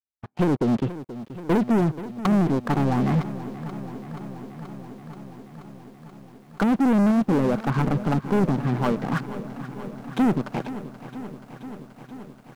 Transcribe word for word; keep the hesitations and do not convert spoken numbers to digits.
Helsinki, Lipia, Anneli Karajainen. Kaikille naisille, jotka harrastavat puutarhanhoitoa. Kiitokset.